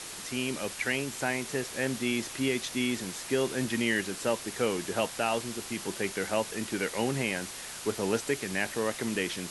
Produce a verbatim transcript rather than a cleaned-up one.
team of trained scientists, M Ds, P H Ds, and skilled engineers at South Dakota to help thousands of people take their health into their own hands with holistic and natural recommendations